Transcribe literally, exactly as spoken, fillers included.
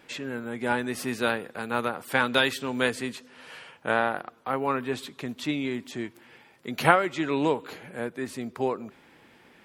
And again, this is a, another foundational message. Uh, I want to just continue to encourage you to look at this important